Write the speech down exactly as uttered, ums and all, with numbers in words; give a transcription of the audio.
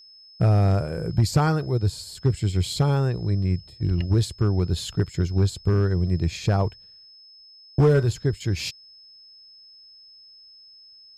uh, be silent where the scriptures are silent. We need to whisper where the scriptures whisper, and we need to shout where the scriptures shout.